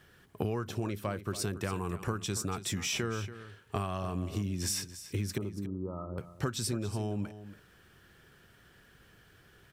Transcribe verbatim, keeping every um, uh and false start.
or twenty-five percent down on a purchase, not too sure. Um, he's he's going to be uh, purchasing the home